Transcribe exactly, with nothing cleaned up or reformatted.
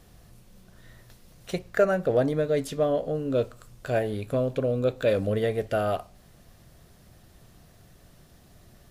結果なんかワニマが一番音楽界熊本の音楽界を盛り上げた